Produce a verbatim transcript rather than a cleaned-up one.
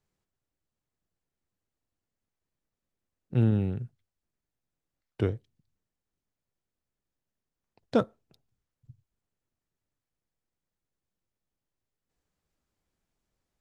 嗯，对，但